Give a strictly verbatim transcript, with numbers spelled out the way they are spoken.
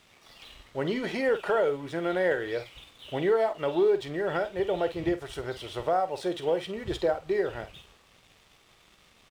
When you hear crows in an area, when you're out in the woods and you're hunting, it don't make any difference if it's a survival situation, you're just out deer hunting.